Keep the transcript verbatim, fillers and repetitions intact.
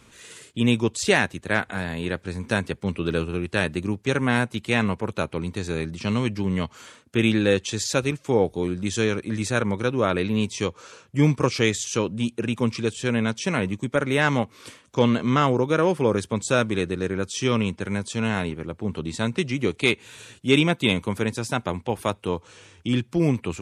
I negoziati tra eh, i rappresentanti appunto delle autorità e dei gruppi armati che hanno portato all'intesa del diciannove giugno per il cessate il fuoco, il, dis- il disarmo graduale e l'inizio di un processo di riconciliazione nazionale, di cui parliamo con Mauro Garofalo, responsabile delle relazioni internazionali per l'appunto di Sant'Egidio, che ieri mattina in conferenza stampa ha un po' fatto il punto su